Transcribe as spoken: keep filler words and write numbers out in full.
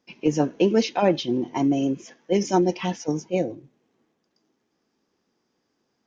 is of English origin and means "lives on the castle's hill".